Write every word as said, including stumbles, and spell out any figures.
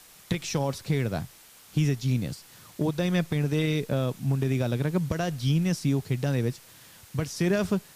Trick shots खेलदा है, he is a genius. उदा ही मैं पिंड दे मुंडे की गल करा कि बड़ा जीनियस सी वो खेडां दे विच, बट सिर्फ